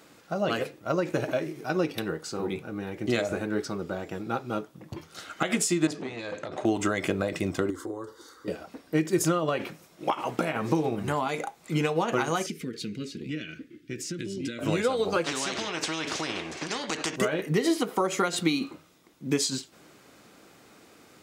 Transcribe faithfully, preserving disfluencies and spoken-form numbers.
I like, like it. I like the I, I like Hendrick's, so fruity. I mean I can taste yeah. the Hendrick's on the back end. Not not. I could see this being a, a cool drink in nineteen thirty-four. Yeah, it's it's not like wow, bam, boom. No, I you know what? But I like it for its simplicity. Yeah, it's simple. It's definitely you don't simple. look like it's simple and it's really clean. No, but the, right? this is the first recipe. This is